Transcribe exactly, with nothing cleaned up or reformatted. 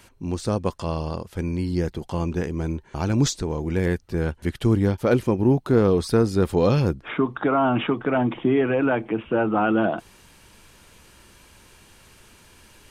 مسابقة فنية تقام دائما على مستوى ولاية فيكتوريا، فألف مبروك أستاذ فؤاد. شكرا شكرا كثير لك أستاذ علاء.